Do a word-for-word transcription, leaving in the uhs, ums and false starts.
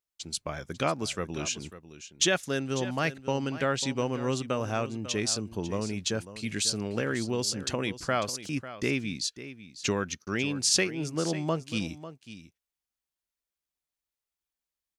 by the Godless Revolution. Jeff Linville, Jeff Mike Linville, Bowman, Mike Darcy Bowman, Bowman Rosabelle Howden, Jason Poloni, Jeff Poloni, Peterson, Larry Peterson, Wilson, Larry Tony Wilson, Prouse, Tony Keith Prouse, Davies, Davies, George Green, George Satan's, Green Little, Satan's Monkey, Little Monkey,